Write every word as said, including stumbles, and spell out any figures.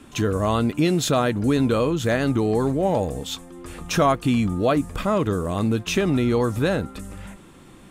on inside windows and or walls, chalky white powder on the chimney or vent,